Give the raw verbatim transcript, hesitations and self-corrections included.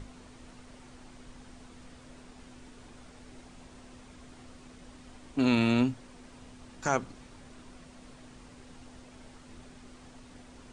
อืมครับ